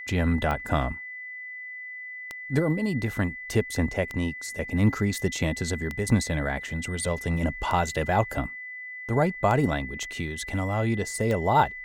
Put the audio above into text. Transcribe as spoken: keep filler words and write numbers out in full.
gym dot com. There are many different tips and techniques that can increase the chances of your business interactions resulting in a positive outcome. The right body language cues can allow you to say a lot